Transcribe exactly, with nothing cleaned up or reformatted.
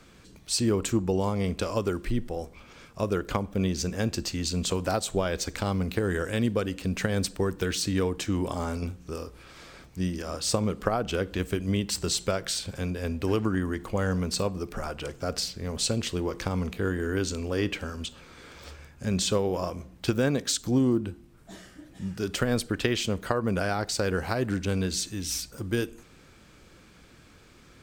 C O two belonging to other people, other companies and entities, and so that's why it's a common carrier. Anybody can transport their C O two on the the uh, Summit project if it meets the specs and, and delivery requirements of the project. That's, you know, essentially what common carrier is in lay terms. And so um, to then exclude the transportation of carbon dioxide or hydrogen is is a bit